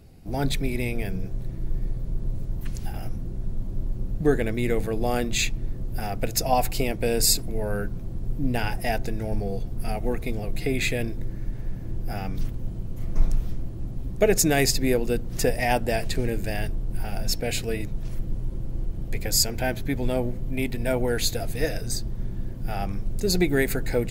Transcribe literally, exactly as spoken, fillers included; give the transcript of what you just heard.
lunch meeting, and um, we're going to meet over lunch, uh, but it's off campus or not at the normal uh, working location. Um, but it's nice to be able to, to add that to an event, uh, especially because sometimes people know need to know where stuff is. Um, this would be great for coaches